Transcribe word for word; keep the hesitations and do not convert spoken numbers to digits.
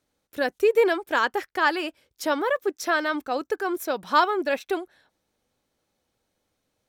प्रतिदिनं प्रातःकाले चमरपुच्छानां कौतुकं स्वभावं द्रष्टुं मम मनः प्रफुल्लताम् अनुभूयते।